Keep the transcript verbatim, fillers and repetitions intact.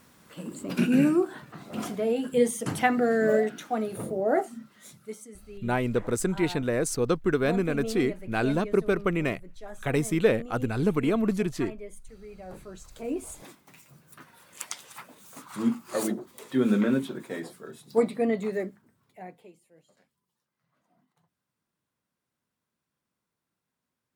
Okay, thank you. Today is September twenty-fourth. நான் இந்த பிரசன்டேஷன்ல சொதப்பிடுவேன்னு நினைச்சு நல்லா ப்ரிப்பேர் பண்ணினேன். கடைசியில அது நல்லபடியா முடிஞ்சிருச்சு. Are we doing the minutes of the case first? We're going to do the uh, case first.